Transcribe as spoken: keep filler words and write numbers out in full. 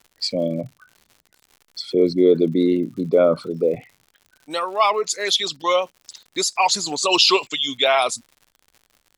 So it feels good to be be done for the day. Now, Robert, to ask you this, bro. This offseason was so short for you guys.